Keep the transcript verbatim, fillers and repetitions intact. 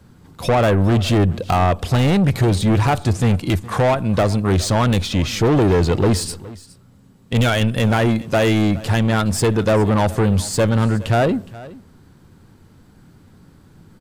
quite a rigid uh, plan, because you'd have to think if Crichton doesn't re-sign next year, surely there's at least, you know, and, and they, they came out and said that they were going to offer him seven hundred K.